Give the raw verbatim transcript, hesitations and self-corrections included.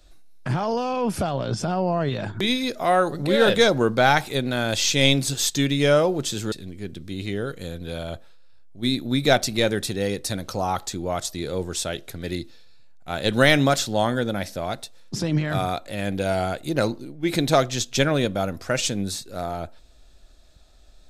Hello, fellas. How are you? We are we are good. We're back in uh, Shane's studio, which is really good to be here. And uh, we we got together today at ten o'clock to watch the Oversight Committee. Uh, it ran much longer than I thought. Same here. Uh, and, uh, you know, we can talk just generally about impressions. Uh,